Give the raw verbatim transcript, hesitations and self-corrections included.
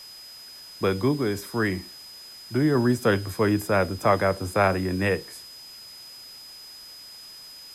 But Google is free. Do your research before you decide to talk out the side of your necks.